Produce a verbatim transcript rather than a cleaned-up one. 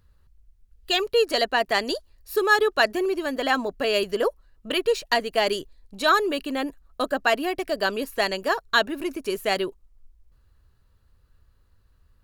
కెంప్టీ జలపాతాన్ని సుమారు పద్దెనిమిది వందల ముప్పై ఐదులో బ్రిటిష్ అధికారి జాన్ మెకినన్ ఒక పర్యాటక గమ్యస్థానంగా అభివృద్ధి చేశారు.